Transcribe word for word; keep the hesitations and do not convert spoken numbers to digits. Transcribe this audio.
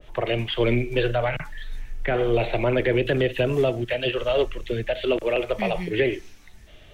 parlem segurament més endavant, que la setmana que ve també fem la vuitena jornada d'oportunitats laborals de Palafrugell.